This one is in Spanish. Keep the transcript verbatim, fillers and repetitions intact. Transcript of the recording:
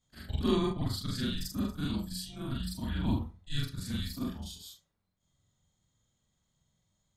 Fundada por especialistas de la Oficina del Historiador y especialistas rusos.